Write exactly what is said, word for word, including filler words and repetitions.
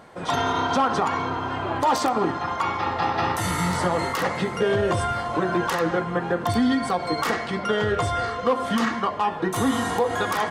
Janja, fashion week. These are the cracking days. When they call them and them teens have the cracking days. No few, no have degrees, but them have